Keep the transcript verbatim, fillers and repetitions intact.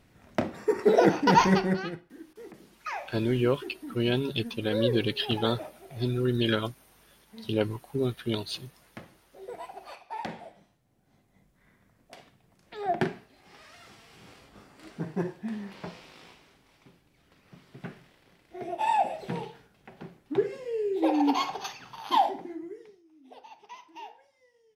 À New York, Brian était l'ami de l'écrivain Henry Miller, qui l'a beaucoup influencé.